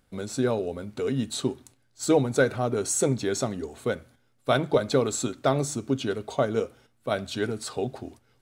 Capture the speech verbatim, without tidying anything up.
我们是要我们得益处，使我们在他的圣洁上有份。凡管教的事，当时不觉得快乐，反觉得愁苦；